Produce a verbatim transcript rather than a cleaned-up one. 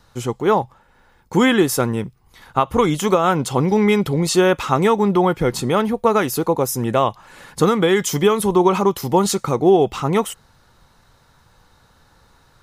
주셨고요. 구일일사님, 앞으로 이 주간 전 국민 동시에 방역운동을 펼치면 효과가 있을 것 같습니다. 저는 매일 주변 소독을 하루 두 번씩 하고 방역